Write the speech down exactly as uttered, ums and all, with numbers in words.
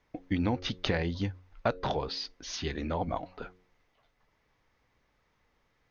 Une antiquaille atroce si elle est normande.